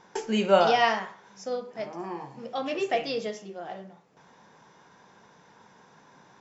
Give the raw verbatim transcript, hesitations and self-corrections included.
ya so pat~ or maybe patty is just liver I don't know